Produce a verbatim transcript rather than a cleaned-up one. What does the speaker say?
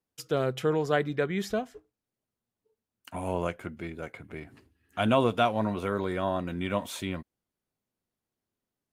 uh, Turtles I D W stuff? Oh, that could be. That could be. I know that that one was early on, and you don't see him